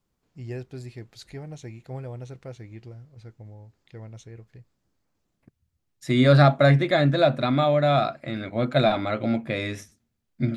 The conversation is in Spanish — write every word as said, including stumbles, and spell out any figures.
Y ya después dije, pues, ¿qué van a seguir? ¿Cómo le van a hacer para seguirla? O sea, como, ¿qué van a hacer o qué? Sí, o sea, prácticamente la trama ahora en el juego de calamar como que es